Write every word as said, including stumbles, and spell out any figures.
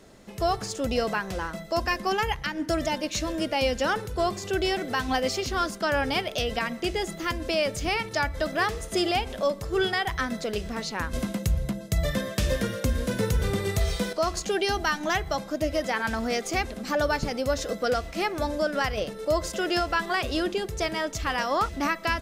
Coke studio Bangla কোকা-কোলার আন্তর্জাতিক সঙ্গীতায়োজন Coke স্টুডিওর বাংলাদেশি সংস্করণের এই গানটিতে স্থান পেয়েছে চট্টগ্রাম, সিলেট ও খুলনার আঞ্চলিক ভাষা। কোক স্টুডিও বাংলার পক্ষ থেকে জানানো হয়েছে, ভালোবাসা দিবস উপলক্ষে মঙ্গলবারে Coke studio Bangla YouTube channel ছাড়াও ঢাকা